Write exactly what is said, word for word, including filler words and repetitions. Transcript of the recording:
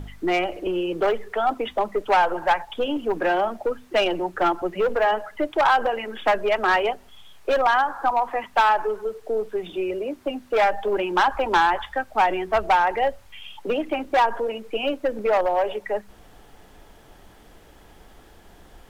né? E dois campos estão situados aqui em Rio Branco, sendo o campus Rio Branco situado ali no Xavier Maia, e lá são ofertados os cursos de licenciatura em matemática, quarenta vagas, licenciatura em ciências biológicas,